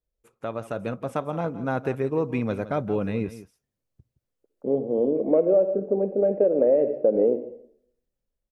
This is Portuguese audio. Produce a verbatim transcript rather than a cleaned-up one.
Tava sabendo, passava na, na T V Globinho, mas acabou, não é isso? Uhum, mas eu assisto muito na internet também.